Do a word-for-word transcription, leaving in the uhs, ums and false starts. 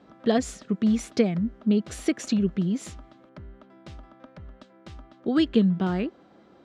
plus rupees ten makes sixty rupees. We can buy